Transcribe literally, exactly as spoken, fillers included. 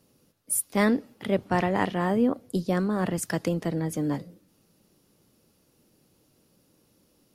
Stan repara la radio y llama a Rescate Internacional.